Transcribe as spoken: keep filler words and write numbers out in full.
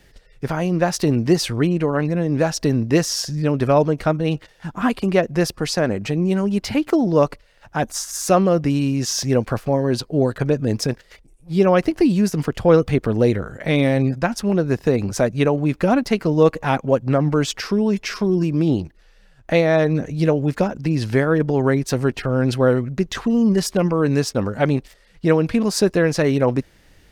If I invest in this REIT, or I'm going to invest in this, you know, development company, I can get this percentage. And, you know, you take a look at some of these, you know, performers or commitments, and, you know, I think they use them for toilet paper later. And that's one of the things that, you know, we've got to take a look at what numbers truly, truly mean. And, you know, we've got these variable rates of returns where between this number and this number, I mean, you know, when people sit there and say, you know,